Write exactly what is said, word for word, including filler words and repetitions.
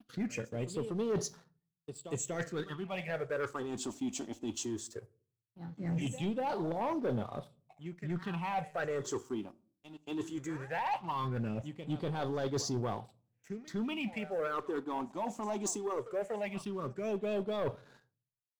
future, right? So for me, it's it starts with everybody can have a better financial future if they choose to. Yeah. Yeah. You do that long enough, you can, you can have financial freedom. And if you do that long enough, you can, you can have legacy wealth. Too many, Too many people are out there going, go for legacy wealth, go for legacy wealth, go, go, go.